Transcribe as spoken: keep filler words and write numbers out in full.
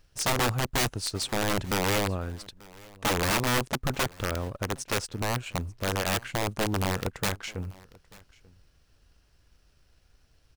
A single hypothesis remained to be realized: the arrival of the projectile at its destination by the action of the lunar attraction.